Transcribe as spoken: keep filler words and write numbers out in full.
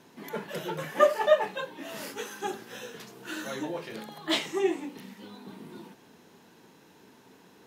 Are you watching it?